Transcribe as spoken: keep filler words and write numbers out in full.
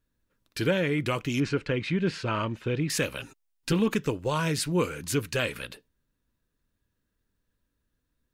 Today, Doctor Yusuf takes you to Psalm thirty-seven to look at the wise words of David.